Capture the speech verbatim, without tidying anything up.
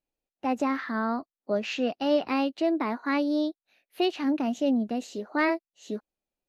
大家好，我是 A I 真白花音，非常感谢你的喜欢，喜欢。